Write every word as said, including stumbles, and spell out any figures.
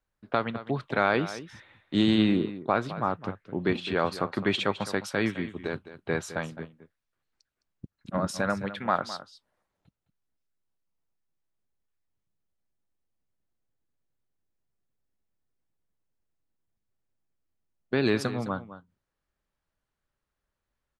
tá vindo por trás e quase mata o Bestial. Só que o Bestial consegue sair vivo de- dessa ainda. É uma cena muito massa. Beleza, meu mano.